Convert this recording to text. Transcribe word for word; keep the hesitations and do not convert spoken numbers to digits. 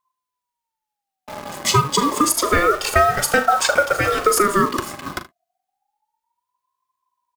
Dzień festiwalu trwa następne przygotowanie do zawodów.